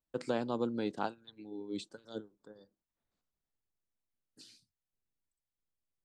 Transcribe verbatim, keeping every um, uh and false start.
يطلع هنا قبل ما يتعلم ويشتغل وبتاع.